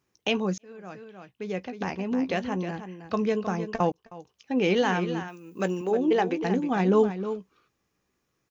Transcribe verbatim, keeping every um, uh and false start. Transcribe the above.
Em hồi xưa rồi, bây giờ các bạn em muốn trở thành, à, công dân toàn cầu, có nghĩa là mình muốn đi làm việc tại nước ngoài luôn.